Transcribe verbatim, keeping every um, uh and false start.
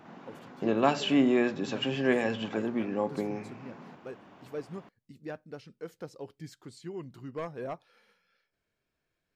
In the last three years, the succession rate has rather been dropping. Weil ich weiß nur, ich, wir hatten da schon öfters auch Diskussionen drüber, ja.